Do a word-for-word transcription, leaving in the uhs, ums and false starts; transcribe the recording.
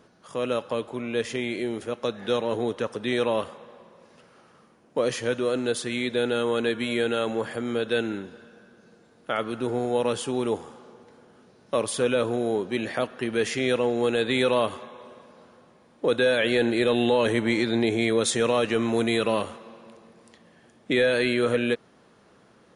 خلق كل شيء فقدره تقديرا، واشهد ان سيدنا ونبينا محمدا عبده ورسوله ارسله بالحق بشيرا ونذيرا وداعيا الى الله باذنه وسراجا منيرا. يا ايها الذين